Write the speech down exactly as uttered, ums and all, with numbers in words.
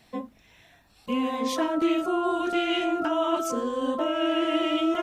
天上的父亲到慈悲，